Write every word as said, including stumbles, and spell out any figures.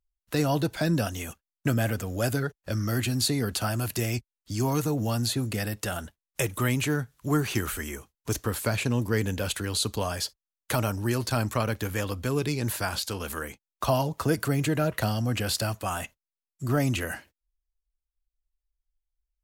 They all depend on you. No matter the weather, emergency, or time of day, you're the ones who get it done. At Grainger, we're here for you with professional-grade industrial supplies. Count on real-time product availability and fast delivery. Call, click Grainger dot com, or just stop by. Grainger.